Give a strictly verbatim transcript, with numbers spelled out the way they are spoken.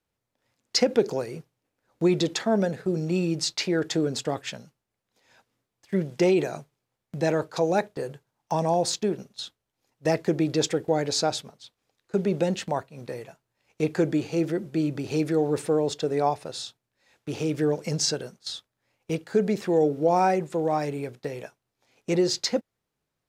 Typically, we determine who needs Tier two instruction through data that are collected on all students. That could be district-wide assessments, could be benchmarking data. It could behavior, be behavioral referrals to the office, behavioral incidents. It could be through a wide variety of data. It is typically